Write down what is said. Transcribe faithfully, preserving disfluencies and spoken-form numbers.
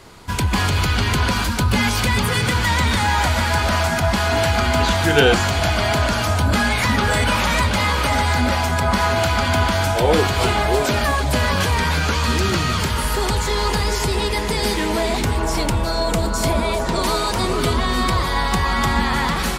Ich fühle es. Oh, oh, oh.